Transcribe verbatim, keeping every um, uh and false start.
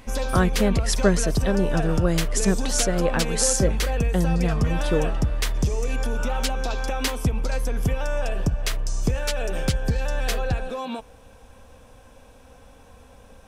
I can't express it any other way except to say I was sick, and now I'm cured.